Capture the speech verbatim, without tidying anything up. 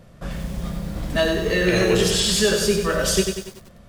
Now, uh, just, just a secret, a secret.